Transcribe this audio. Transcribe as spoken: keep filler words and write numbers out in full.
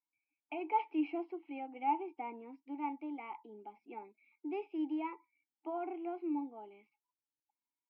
El castillo sufrió graves daños durante la invasión de Siria por los mongoles.